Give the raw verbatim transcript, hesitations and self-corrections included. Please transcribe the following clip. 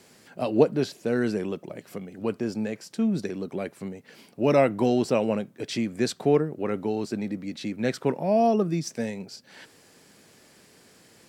Uh, what does Thursday look like for me? What does next Tuesday look like for me? What are goals that I want to achieve this quarter? What are goals that need to be achieved next quarter? All of these things